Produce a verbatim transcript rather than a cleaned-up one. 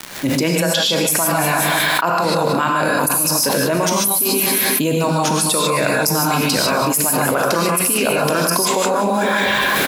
v deň začatia vyslania, a to máme teda dve možnosti. Jednou možnosťou je oznámiť vyslanie elektronicky, elektronickou formou.